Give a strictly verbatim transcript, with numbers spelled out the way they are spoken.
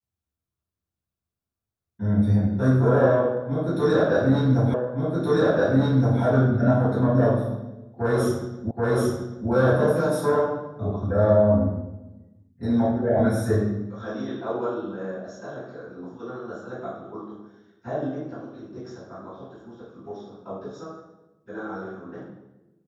امم فهمت. طيب آه، ممكن تقولي ابدا منين لو ممكن تقولي ابدا منين لو حابب ان انا احط مبلغ كويس كويس ويعتبر فيها خساره، ولا ايه الموضوع عامل ازاي؟ خليني الأول آه، أسألك المفروض إن أنا أسألك بعد اللي قلته. هل أنت ممكن تكسب بعد ما تحط فلوسك في البورصة أو تخسر بناء على اللي احنا قلناه؟